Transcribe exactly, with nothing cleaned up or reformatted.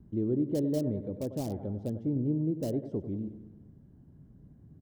Delivery केल्ल्या मेकअपाच्या आयटम्सांची निमणी तारीख सोंपिल्ली.